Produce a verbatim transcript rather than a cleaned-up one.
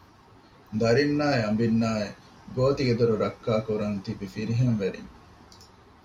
ދަރިންނާއި އަނބިންނާއި ގޯތިގެ ދޮރު ރައްކާކުރަން ތިބި ފިރިހެންވެރިން